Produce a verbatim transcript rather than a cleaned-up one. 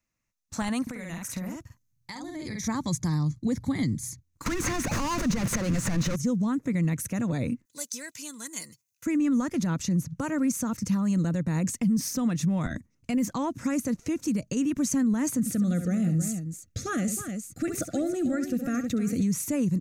Planning for your next trip? Elevate your travel style with Quince. Quince has all the jet-setting essentials you'll want for your next getaway. Like European linen, premium luggage options, buttery soft Italian leather bags, and so much more. And is all priced at fifty to eighty percent less than similar, similar brands. brands. Plus, Plus, Quince only works with factories that use safe and